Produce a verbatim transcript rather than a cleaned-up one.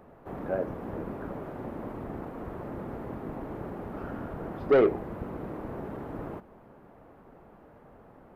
Good. Stable.